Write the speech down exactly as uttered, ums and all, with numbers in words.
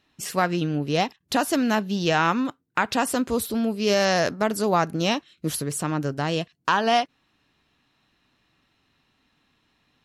słabiej mówię. Czasem nawijam, a czasem po prostu mówię bardzo ładnie. Już sobie sama dodaję, ale